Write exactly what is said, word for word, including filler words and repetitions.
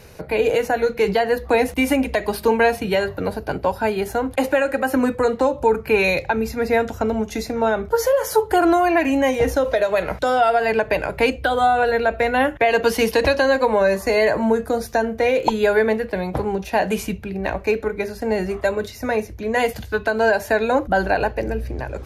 ¿ok? Es algo que ya después dicen que te acostumbras y ya después no se te antoja y eso. Espero que pase muy pronto porque a mí se me sigue antojando muchísimo, pues el azúcar, ¿no? La harina y eso, pero bueno, todo va a valer la pena, ¿ok? Todo va a valer la pena, pero pues sí, estoy tratando como de ser muy constante y obviamente también con mucha disciplina, ¿ok? Porque eso se necesita muchísima disciplina, estoy tratando de hacerlo, valdrá la pena al final, ¿ok?